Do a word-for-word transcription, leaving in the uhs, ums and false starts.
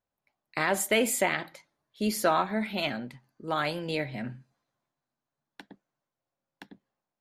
As they sat, he saw her hand lying near him.